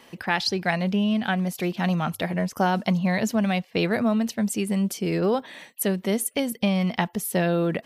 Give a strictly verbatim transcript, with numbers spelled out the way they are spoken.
Crashly Grenadine on Mystery County Monster Hunters Club. And here is one of my favorite moments from season two. So this is in episode